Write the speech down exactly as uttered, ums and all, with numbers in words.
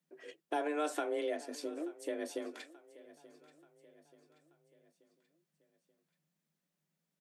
las mismas familias, así, ¿no? Sí, de siempre.